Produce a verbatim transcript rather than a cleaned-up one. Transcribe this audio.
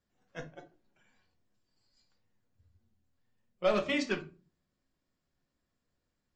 Well, the Feast of